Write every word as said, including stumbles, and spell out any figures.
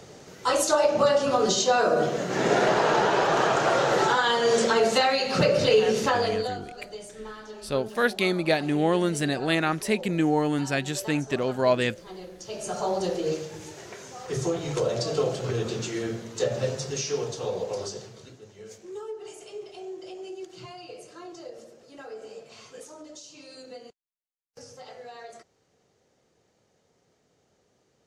I started working on the show. And I very quickly fell in love with this mad... So, first game, you got New Orleans and Atlanta. I'm taking New Orleans. I just think that overall they have... kind of takes a hold of you. Before you got into Doctor Who, did you dip into the show at all, or was it completely new? No, but it's in, in, in the U K, it's kind of, you know, it, it's on the tube and it's everywhere. It's